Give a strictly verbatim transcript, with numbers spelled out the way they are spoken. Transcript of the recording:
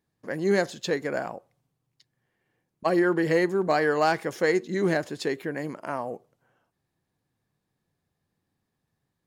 and you have to take it out. By your behavior, by your lack of faith, you have to take your name out.